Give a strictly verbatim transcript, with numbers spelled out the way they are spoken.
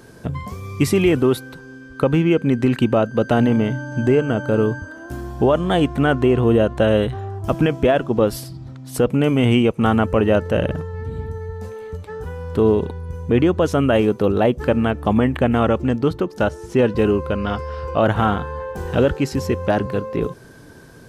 इसीलिए दोस्त, कभी भी अपनी दिल की बात बताने में देर ना करो, वरना इतना देर हो जाता है अपने प्यार को बस सपने में ही अपनाना पड़ जाता है। तो वीडियो पसंद आई हो तो लाइक करना, कमेंट करना और अपने दोस्तों के साथ शेयर ज़रूर करना। और हाँ, अगर किसी से प्यार करते हो